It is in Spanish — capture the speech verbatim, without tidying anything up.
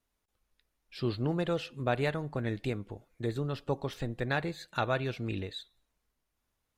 Sus números variaron con el tiempo, desde unos pocos centenares a varios miles.